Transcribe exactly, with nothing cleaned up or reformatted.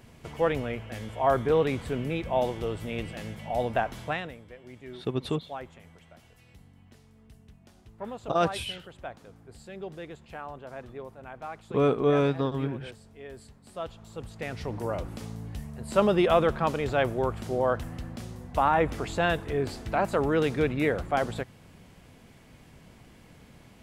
accordingly, and our ability to meet all of those needs and all of that planning that we do from a supply chain perspective. From a supply Aç. chain perspective, the single biggest challenge I've had to deal with, and I've actually ouais, ouais, had to deal with this, is such substantial growth. And some of the other companies I've worked for, five percent is, that's a really good year, five percent.